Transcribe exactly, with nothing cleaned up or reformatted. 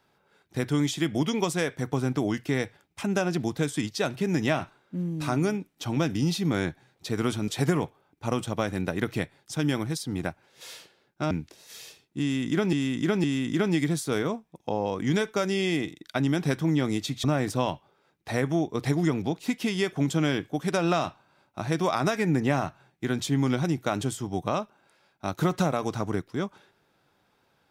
대통령실이 모든 것에 백 퍼센트 옳게 판단하지 못할 수 있지 않겠느냐. 음. 당은 정말 민심을 제대로 전 제대로 바로 잡아야 된다. 이렇게 설명을 했습니다. 음, 이, 이런, 이, 이런, 이, 이런 얘기를 했어요. 어, 윤핵관이 아니면 대통령이 직접 전화해서 대부, 대구 경북 케이케이의 공천을 꼭 해달라 해도 안 하겠느냐. 이런 질문을 하니까 안철수 후보가 아, 그렇다라고 답을 했고요.